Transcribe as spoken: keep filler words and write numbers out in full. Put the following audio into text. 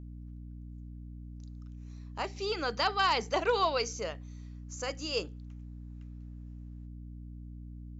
Афина, давай, здоровайся, Садень.